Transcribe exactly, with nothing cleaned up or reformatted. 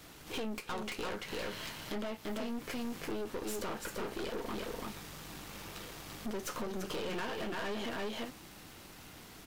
pink out here, out here. and I and think, I think we will start with the yellow one. That's called Michaela, and I have, I have